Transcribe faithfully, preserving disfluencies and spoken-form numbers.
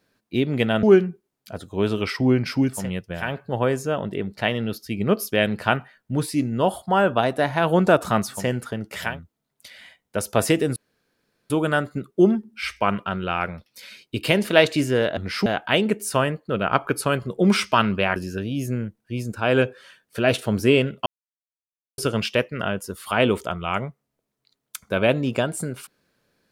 eben genannten Schulen, also größere Schulen, Schulzentren, Krankenhäuser und eben Kleinindustrie genutzt werden kann, muss sie nochmal weiter heruntertransformieren. Zentren, Kranken. Das passiert in sogenannten Umspannanlagen. Ihr kennt vielleicht diese äh, eingezäunten oder abgezäunten Umspannwerke, diese riesen, riesen Teile, vielleicht vom Sehen, auch in größeren Städten als äh, Freiluftanlagen. Da werden die ganzen